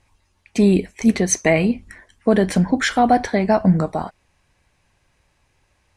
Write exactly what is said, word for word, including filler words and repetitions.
Die Thetis Bay wurde zum Hubschrauberträger umgebaut.